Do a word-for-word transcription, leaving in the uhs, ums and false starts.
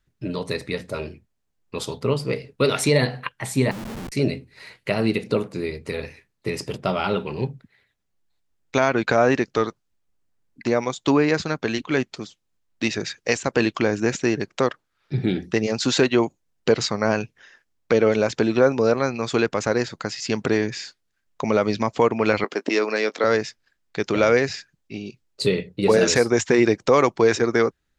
no te despiertan nosotros, ve. Bueno, así era, así era el cine. Cada director te, te, te despertaba algo, ¿no? Claro, y cada director, digamos, tú veías una película y tú dices, esta película es de este director. Ujú. Tenían su sello personal, pero en las películas modernas no suele pasar eso, casi siempre es como la misma fórmula repetida una y otra vez, que tú la Claro. ves y Sí, y ya puede ser sabes. de este director o puede ser de otro.